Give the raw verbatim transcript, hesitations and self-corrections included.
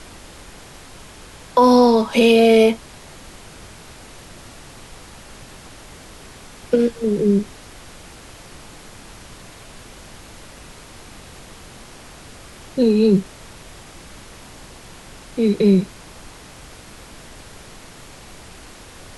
ああ、へえ。うんうんうん。うんうん。うんうん。